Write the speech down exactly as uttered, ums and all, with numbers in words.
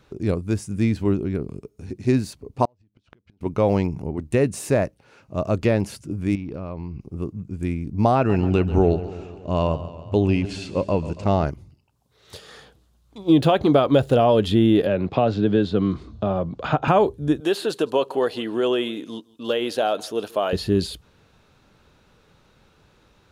you know, this these were you know, his policy prescriptions were going or were dead set uh, against the, um, the the modern liberal uh, beliefs of the time. You're talking about methodology and positivism. Um, how th this is the book where he really lays out and solidifies his